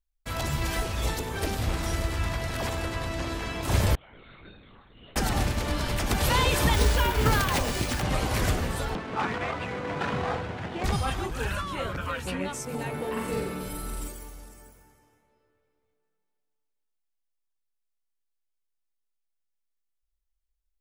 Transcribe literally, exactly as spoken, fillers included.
Nothing I won't do.